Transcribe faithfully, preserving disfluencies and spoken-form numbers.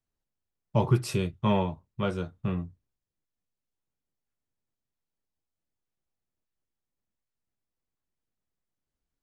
어, 그렇지. 어, 맞아. 응.